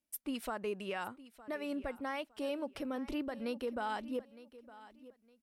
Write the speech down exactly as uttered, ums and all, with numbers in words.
इस्तीफा दे दिया। नवीन पटनायक के मुख्यमंत्री बनने के बाद ये